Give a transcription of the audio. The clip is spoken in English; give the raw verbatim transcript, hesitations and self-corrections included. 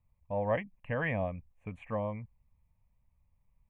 "All right, carry on," said Strong.